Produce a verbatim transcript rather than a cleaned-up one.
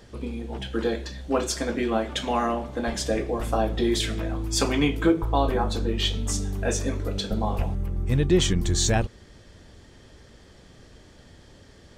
being able to predict what it's going to be like tomorrow, the next day, or five days from now. So we need good quality observations as input to the model. In addition to satellite